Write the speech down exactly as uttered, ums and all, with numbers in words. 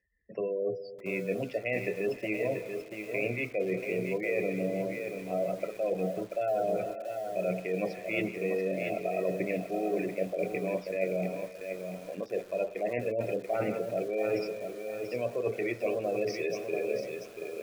y de mucha gente testigo que indica de que el gobierno ha tratado de ocultar para que no se filtre a la, a la opinión pública, para que no se haga, no sé, para que la gente no entre en pánico, tal vez. Yo me acuerdo que he visto alguna vez este, este